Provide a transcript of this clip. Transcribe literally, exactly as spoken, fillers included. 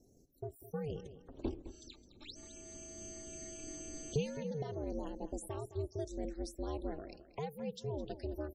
for free. Here in the Memory Lab at the South Euclid Lyndhurst Library, every tool to convert